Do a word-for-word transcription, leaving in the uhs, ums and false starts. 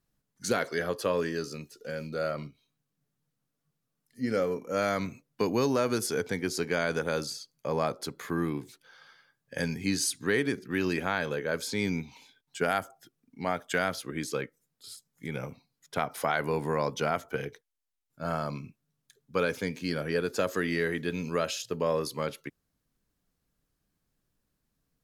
exactly how tall he isn't. And, um, you know, um, but Will Levis, I think, is a guy that has a lot to prove. And he's rated really high. Like I've seen draft mock drafts where he's like, you know, top five overall draft pick. Um, but I think, you know, he had a tougher year. He didn't rush the ball as much.